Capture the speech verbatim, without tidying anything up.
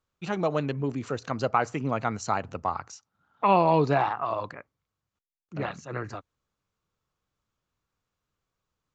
You're talking about when the movie first comes up. I was thinking like on the side of the box. Oh, that. Oh, okay. Yes, um, I know what you're talking